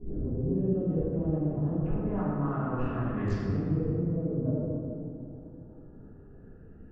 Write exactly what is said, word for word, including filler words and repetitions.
초대악마로 잘 알고 있습니다.